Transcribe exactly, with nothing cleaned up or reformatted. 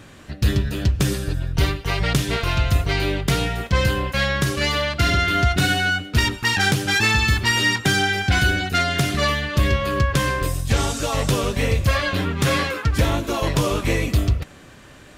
Jungle Boogie.